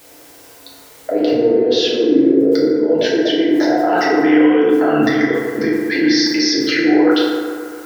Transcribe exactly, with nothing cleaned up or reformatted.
I can assure you that the Montreal cannot reveal the until the peace is secured.